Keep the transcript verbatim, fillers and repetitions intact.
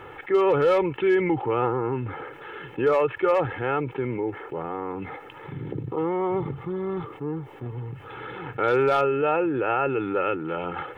Ska hem till morsan. Jag ska hem till morsan. Ah, ah, ah, ah. La la la la la la.